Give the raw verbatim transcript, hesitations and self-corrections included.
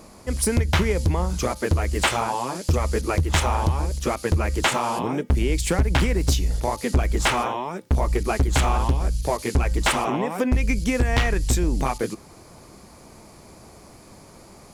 Imps in the crib, ma. Drop it like it's hot. Drop it like it's hot. Drop it like it's hot. When the pigs try to get at you, park it like it's hot. Park it like it's hot. Park it like it's hot. And if a nigga get an attitude, pop it.